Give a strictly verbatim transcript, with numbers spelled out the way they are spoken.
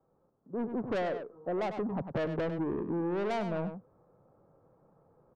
This is a, a lot thing happened, then you, you realize, no?